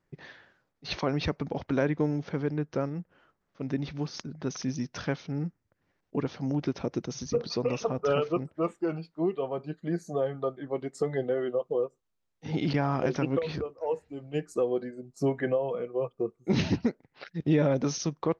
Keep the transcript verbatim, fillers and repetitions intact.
Ich vor allem, ich habe auch Beleidigungen verwendet dann, von denen ich wusste, dass sie sie treffen oder vermutet hatte, dass sie sie besonders hart Äh, das, treffen. das ist ja nicht gut, aber die fließen einem dann über die Zunge, ne, wie noch was. Ja, Weil die Alter, kommen wirklich. dann aus dem Nix, aber die sind so genau einfach, dass es. Ja, das ist so Gott,